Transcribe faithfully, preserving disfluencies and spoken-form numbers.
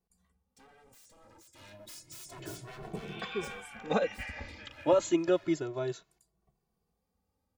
What? What single piece of advice?